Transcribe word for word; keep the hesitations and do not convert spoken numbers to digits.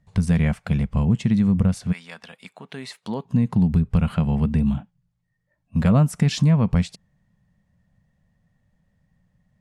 Зарявкали по очереди, выбрасывая ядра и кутаясь в плотные клубы порохового дыма. Голландская шнява почти